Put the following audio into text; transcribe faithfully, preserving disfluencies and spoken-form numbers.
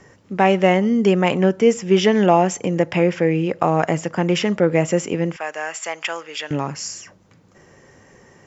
By then, they might notice vision loss in the periphery or, as the condition progresses even further, central vision loss.